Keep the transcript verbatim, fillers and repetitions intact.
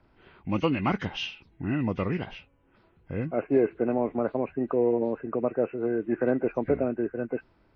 un montón de marcas, ¿eh? Motorvidas. ¿Eh? Así es, tenemos, manejamos cinco, cinco marcas eh, diferentes, completamente diferentes,